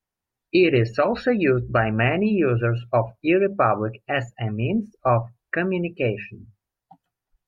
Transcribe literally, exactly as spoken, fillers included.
It is also used by many users of eRepublik as a means of communication.